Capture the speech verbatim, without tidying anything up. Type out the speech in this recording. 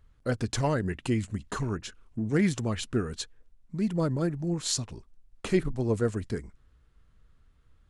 At the time it gave me courage, raised my spirits, made my mind more subtle, capable of everything.